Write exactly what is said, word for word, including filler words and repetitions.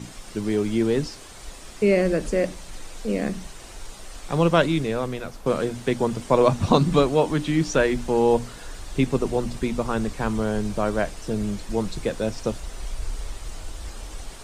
the real you is. Yeah, that's it. Yeah. And what about you, Neil? I mean, that's quite a big one to follow up on, but what would you say for people that want to be behind the camera and direct and want to get their stuff